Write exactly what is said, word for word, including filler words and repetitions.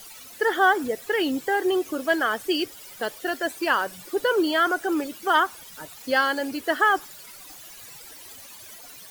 पुत्रः यत्र इंटर्निंग कुर्वन् आसीत् तत्र तस्य अद्भुतं नियामकं मिलित्वा अत्यानन्दितः।